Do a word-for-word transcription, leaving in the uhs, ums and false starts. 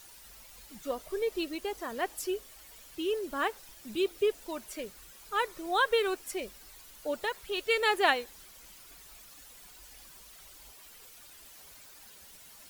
যখনই টিভিটা চালাচ্ছি তিনবার বিপ বিপ করছে আর ধোঁয়া বেরোচ্ছে, ওটা ফেটে না যায়।